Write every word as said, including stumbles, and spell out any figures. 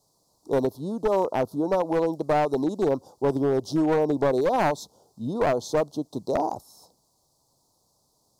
And if you don't, if you're not willing to bow the knee to him, whether you're a Jew or anybody else, you are subject to death.